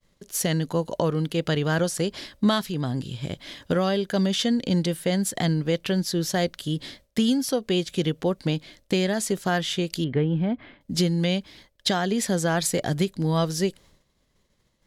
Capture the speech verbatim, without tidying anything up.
सैनिकों और उनके परिवारों से माफ़ी मांगी है। Royal commission in defence and veteran suicide की तीन सौ पेज की रिपोर्ट में तेरह सिफारिशें की गई हैं, जिनमें चालीस हजार से अधिक मुआवजे